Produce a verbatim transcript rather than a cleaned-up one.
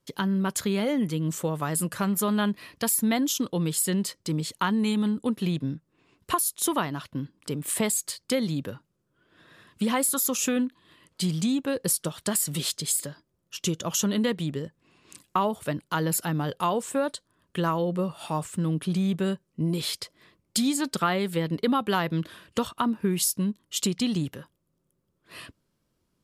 an materiellen Dingen vorweisen kann, sondern dass Menschen um mich sind, die mich annehmen und lieben. Passt zu Weihnachten, dem Fest der Liebe. Wie heißt es so schön? Die Liebe ist doch das Wichtigste. Steht auch schon in der Bibel. Auch wenn alles einmal aufhört, Glaube, Hoffnung, Liebe nicht. Diese drei werden immer bleiben, doch am höchsten steht die Liebe.